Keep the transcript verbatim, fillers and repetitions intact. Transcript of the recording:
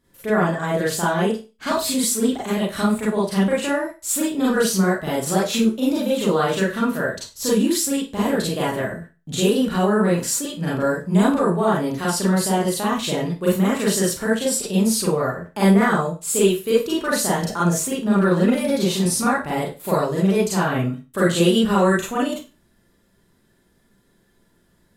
on either side helps you sleep at a comfortable temperature. Sleep Number smart beds let you individualize your comfort so you sleep better together. J D Power ranks Sleep Number number one in customer satisfaction with mattresses purchased in-store. And now, save fifty percent on the Sleep Number limited edition smart bed for a limited time. For J D Power twenty